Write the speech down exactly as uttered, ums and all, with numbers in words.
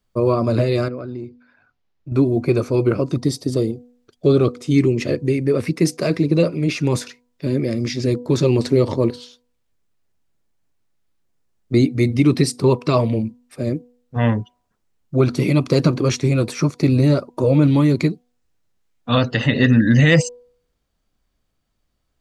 فهو عملها لي يعني وقال لي دوقه كده. فهو بيحط تيست زي خضرة كتير ومش عارف، بي- بيبقى فيه تيست أكل كده مش مصري، فاهم يعني، مش زي الكوسة المصرية خالص. بي- بيديله تيست هو بتاعهم هم، فاهم. اه. والطحينة بتاعتها ما بتبقاش طحينة، شفت اللي هي قوام المية كده. اه التح... اللي هي